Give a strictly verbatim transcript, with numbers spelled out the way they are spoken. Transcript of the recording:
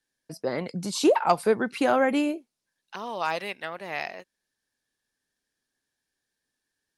Husband. Did she outfit repeal already? Oh, I didn't know that.